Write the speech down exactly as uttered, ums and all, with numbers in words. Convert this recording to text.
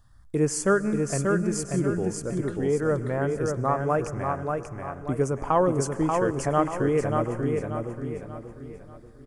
It is certain it is and certain indisputable that the Creator of man is not like man, because a powerless creature cannot create another being.